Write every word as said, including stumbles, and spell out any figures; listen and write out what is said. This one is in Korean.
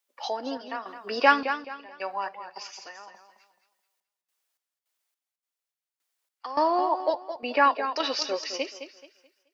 버닝이랑 미량이라는 영화를 봤었어요. 아, 어, 미량 어떠셨어요, 혹시?